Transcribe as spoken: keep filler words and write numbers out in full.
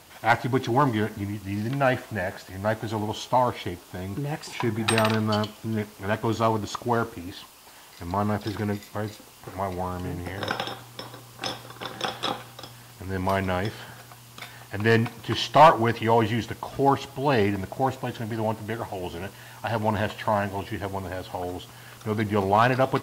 After you put your worm gear, you need, you need a knife next. Your knife is a little star-shaped thing. Next. Should be down in the, in the, and that goes out with the square piece. And my knife is going to put my worm in here. And then my knife. And then to start with, you always use the coarse blade, and the coarse blade is going to be the one with the bigger holes in it. I have one that has triangles, you have one that has holes. No big deal. Line it up with